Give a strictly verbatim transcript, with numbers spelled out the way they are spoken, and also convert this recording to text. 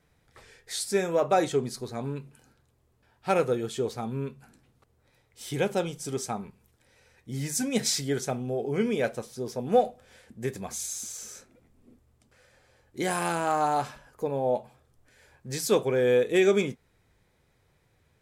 出演は倍賞美津子さん、原田芳雄さん、平田充さん、泉谷しげるさんも梅宮達夫さんも出てます。いやー、この実はこれ映画見に